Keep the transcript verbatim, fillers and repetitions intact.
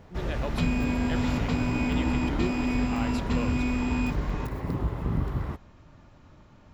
Something that helps you with everything, and you can do it with your eyes closed.